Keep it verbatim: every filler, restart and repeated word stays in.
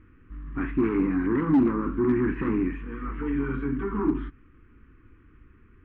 Parce qu'à Londres, il n'y avait plusieurs feuilles. La feuille de Santa Cruz.